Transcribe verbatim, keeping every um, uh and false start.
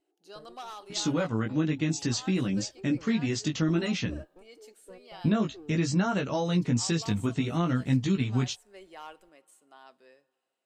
Whatsoever it went against his feelings and previous determination. Note, it is not at all inconsistent with the honor and duty which